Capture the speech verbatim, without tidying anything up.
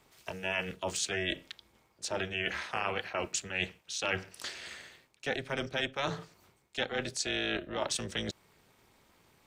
and then obviously telling you how it helps me. So get your pen and paper, get ready to write some things